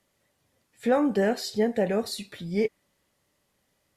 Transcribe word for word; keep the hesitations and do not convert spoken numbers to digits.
Flanders vient alors supplier